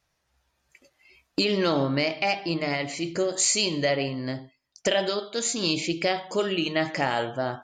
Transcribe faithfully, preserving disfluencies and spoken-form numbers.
Il nome è in elfico Sindarin, tradotto significa collina calva.